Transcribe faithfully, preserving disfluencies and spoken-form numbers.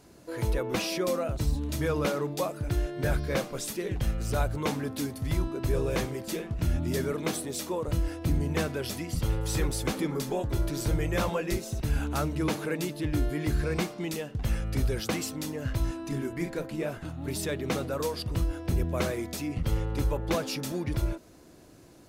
Хотя бы еще раз. Белая рубаха, мягкая постель, за окном летует вьюга, белая метель. Я вернусь не скоро, ты меня дождись. Всем святым и Богу ты за меня молись. Ангелу-хранителю вели хранить меня. Ты дождись меня, ты люби, как я. Присядем на дорожку, мне пора идти. Ты поплачь и будет